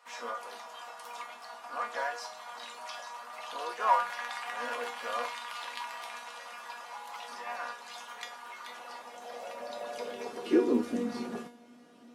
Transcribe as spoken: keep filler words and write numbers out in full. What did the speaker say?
shortly. Alright guys, where are we going? There we go. Yeah. Cute little things.